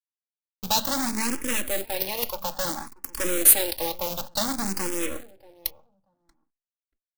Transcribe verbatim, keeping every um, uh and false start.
Va treballar per la campanya de Coca-Cola, com a conductor d'un camió.